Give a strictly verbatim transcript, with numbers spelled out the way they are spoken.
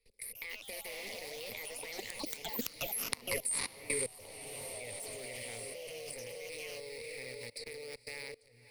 It's beautiful.